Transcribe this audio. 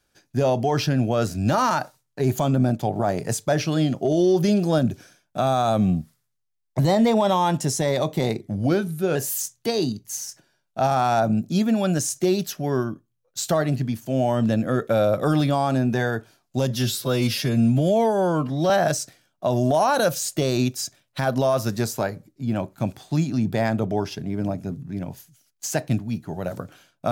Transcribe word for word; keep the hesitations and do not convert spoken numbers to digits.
the abortion was not a fundamental right, especially in Old England. Um, then they went on to say, okay, with the states, um, even when the states were starting to be formed and uh, early on in their legislation, more or less, a lot of states had laws that just like, you know, completely banned abortion, even like the, you know, second week or whatever.